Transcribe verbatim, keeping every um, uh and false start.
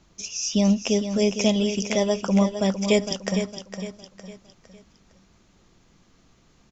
decisión que fue calificada como patriótica.